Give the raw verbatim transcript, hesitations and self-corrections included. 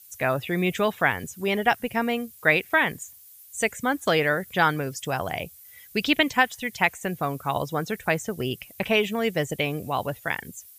go. Through mutual friends, we ended up becoming great friends. Six months later, John moves to L A. We keep in touch through texts and phone calls once or twice a week, occasionally visiting while with friends.